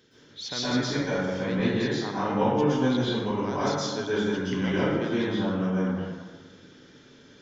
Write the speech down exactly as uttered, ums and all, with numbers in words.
S'han detectat femelles amb òvuls ben desenvolupats des del juliol fins al novembre.